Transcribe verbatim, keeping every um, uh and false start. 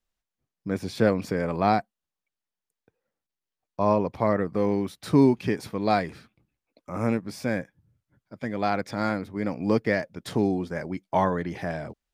Mister Shelton said a lot. All a part of those toolkits for life. one hundred percent. I think a lot of times we don't look at the tools that we already have.